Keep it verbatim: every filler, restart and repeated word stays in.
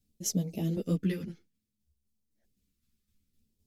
hvis man gerne vil opleve den.